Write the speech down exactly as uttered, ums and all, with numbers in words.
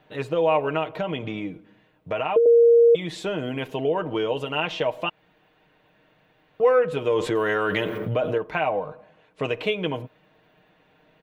as though I were not coming to you. But I will you soon, if the Lord wills, and I shall find words of those who are arrogant, but their power. For the kingdom of